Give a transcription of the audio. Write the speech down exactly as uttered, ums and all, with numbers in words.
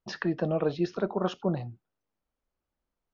inscrit en el registre corresponent.